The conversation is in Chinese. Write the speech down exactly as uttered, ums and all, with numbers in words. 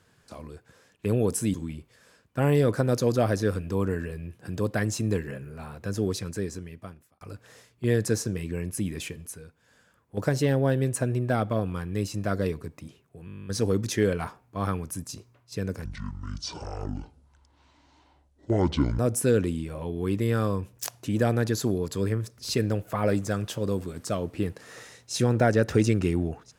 少了，连我自己注意。当然也有看到周遭还是有很多的人，很多担心的人啦，但是我想这也是没办法了，因为这是每个人自己的选择。我看现在外面餐厅大爆满，内心大概有个底，我们是回不去了啦，包含我自己现在的感觉没差了。话讲到这里哦，我一定要提到，那就是我昨天限动发了一张臭豆腐的照片，希望大家推荐给我。